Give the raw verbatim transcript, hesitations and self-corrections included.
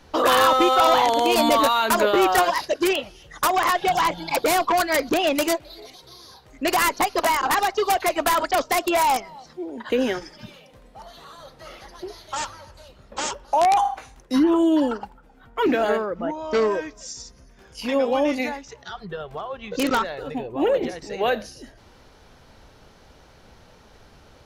I'll beat your ass again, nigga. I will beat your ass again. I will have your ass in that damn corner again, nigga. Nigga, I take a bow. How about you go take a bow with your stanky ass? Damn. Uh, uh, oh, you. I'm done. What? You, nigga, what did you? Say? I'm done. Why would you say that, nigga? Why would you say what? That?